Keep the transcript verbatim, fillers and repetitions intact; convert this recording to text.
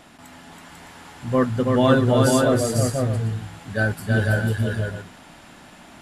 But the boy was certain that he had heard